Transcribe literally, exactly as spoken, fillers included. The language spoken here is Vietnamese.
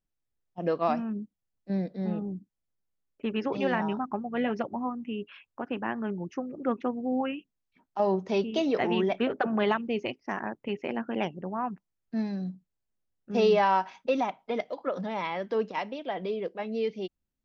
Là được rồi. Ừm, Ừm, ừm. ừm. Thì ví dụ như Thì, là nếu ờ mà có một cái lều rộng hơn thì có thể ba người ngủ chung cũng được cho vui. ừ, thì Thì cái tại vụ vì lệ ví dụ tầm mười lăm thì sẽ xả thì sẽ là hơi lẻ đúng không? ừm, thì, Ừ. ờ, ý là đây là ước lượng thôi à, tôi chả biết là đi được bao nhiêu thì